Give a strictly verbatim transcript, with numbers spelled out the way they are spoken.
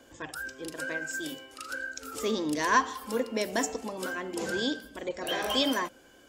intervensi. Sehingga murid bebas untuk mengembangkan diri, merdeka batin lah.